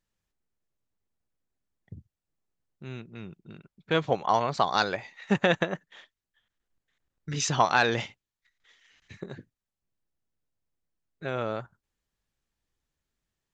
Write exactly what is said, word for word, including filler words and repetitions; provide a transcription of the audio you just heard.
อืมอืมอืมเพื่อนผมเอาทั้งสองอันเลยมีสองอันเลยเออ